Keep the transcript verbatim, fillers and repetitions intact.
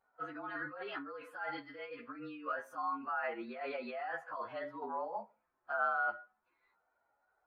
How's it going, everybody? I'm really excited today to bring you a song by the Yeah Yeah Yeahs called Heads Will Roll. Uh,